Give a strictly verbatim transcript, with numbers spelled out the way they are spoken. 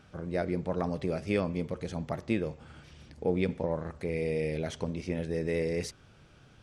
ya bien por la motivación, bien porque sea un partido, o bien porque las condiciones de, de